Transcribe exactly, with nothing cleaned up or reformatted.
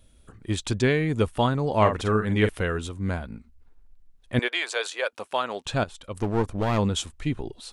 is today the final arbiter in the affairs of men, and it is as yet the final test of the worthwhileness of peoples.